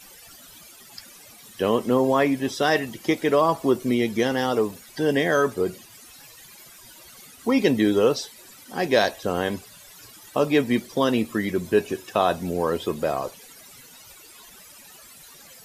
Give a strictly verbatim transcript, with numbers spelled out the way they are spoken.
Don't know why you decided to kick it off with me again out of thin air, but we can do this. I got time. I'll give you plenty for you to bitch at Todd Morris about.